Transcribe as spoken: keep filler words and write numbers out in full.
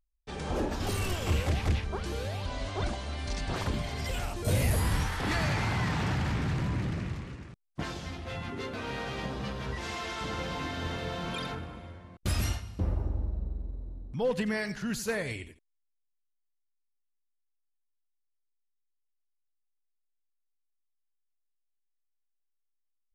Multi-Man Crusade.